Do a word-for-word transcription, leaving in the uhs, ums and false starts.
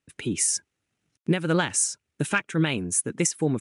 of peace. Nevertheless, the fact remains that this form of